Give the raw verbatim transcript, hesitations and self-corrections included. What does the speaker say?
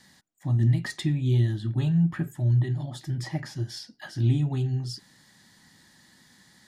For the next two years, Wing performed in Austin, Texas as Lee Wing's